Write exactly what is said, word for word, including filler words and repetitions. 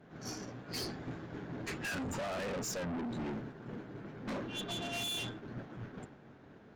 And I ascended you.